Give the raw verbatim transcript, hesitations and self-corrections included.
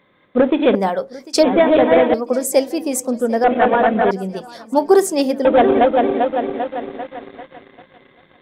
మృతి చెందాడు. చెడ్యాల దగ్గర యువకుడు సెల్ఫీ తీసుకుంటుండగా ప్రమాదం జరిగింది. ముగ్గురు స్నేహితులు